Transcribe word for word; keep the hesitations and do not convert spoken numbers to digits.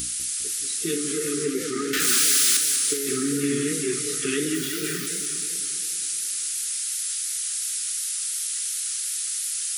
इसके अंदर हमें दिखाना है कि हमने एक स्टाइल यूज किया।